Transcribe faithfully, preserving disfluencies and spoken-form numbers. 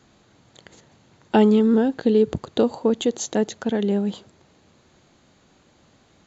аниме клип кто хочет стать королевой